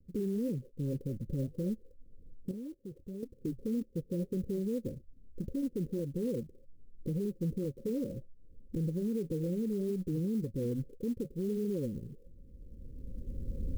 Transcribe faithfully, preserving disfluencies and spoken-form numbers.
Beneath the interpretation, Thomas describes he turns the self into a river, the prince into a bridge, the horse into a chariot, and divided the wide road beyond the bridge into three little ones.